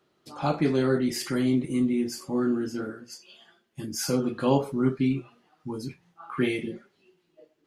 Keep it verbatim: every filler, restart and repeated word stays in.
His popularity strained India's foreign reserves, and so the Gulf rupee was created.